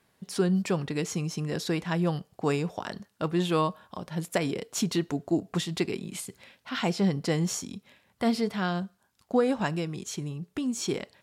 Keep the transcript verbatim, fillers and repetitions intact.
尊重这个信心的，所以他用归还，而不是说哦，他再也弃之不顾，不是这个意思。他还是很珍惜，但是他归还给米其林，并且